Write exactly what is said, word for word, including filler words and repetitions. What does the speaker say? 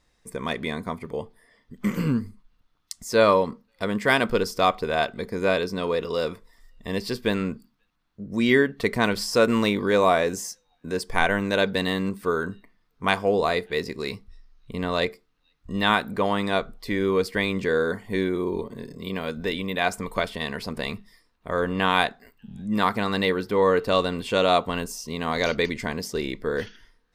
that might be uncomfortable. So I've been trying to put a stop to that because that is no way to live. And it's just been weird to kind of suddenly realize this pattern that I've been in for my whole life, basically. You know, like not going up to a stranger who, you know, that you need to ask them a question or something, or not knocking on the neighbor's door to tell them to shut up when it's, you know, I got a baby trying to sleep, or